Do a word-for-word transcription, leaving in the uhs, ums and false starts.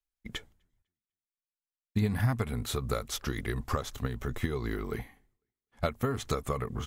The inhabitants of that street impressed me peculiarly. At first I thought it was